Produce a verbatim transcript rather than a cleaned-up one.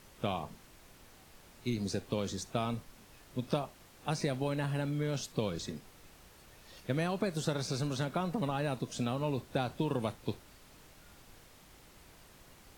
ihmiset toisistaan, mutta asia voi nähdä myös toisin. Ja meidän opetusarjessa semmoisena kantavana ajatuksena on ollut tämä turvattu